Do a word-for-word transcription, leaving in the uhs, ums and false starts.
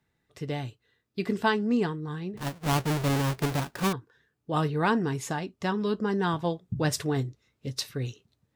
today. You can find me online at robin van auken dot com. While you're on my site, download my novel, West Wind. It's free.